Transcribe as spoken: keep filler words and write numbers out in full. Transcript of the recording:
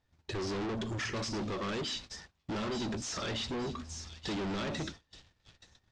Der somit umschlossene Bereich nahm die Bezeichnung der United